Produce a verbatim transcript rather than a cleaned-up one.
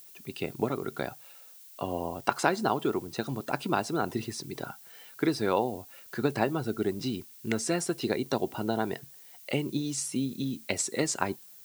좀 이렇게 뭐라 그럴까요? 어 딱 사이즈 나오죠 여러분. 제가 뭐 딱히 말씀은 안 드리겠습니다. 그래서요. 그걸 닮아서 그런지 necessity가 있다고 판단하면 N E C E S S I